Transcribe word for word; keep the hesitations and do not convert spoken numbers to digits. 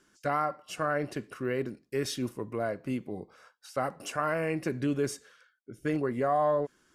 Stop trying to create an issue for Black people. Stop trying to do this thing where y'all